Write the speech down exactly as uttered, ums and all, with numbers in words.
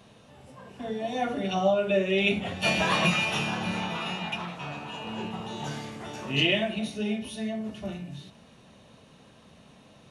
For every holiday. Yeah, he sleeps in between us.